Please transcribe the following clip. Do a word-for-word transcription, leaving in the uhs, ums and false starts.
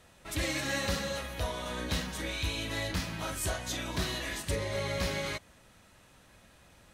California dreaming on such a winter's day.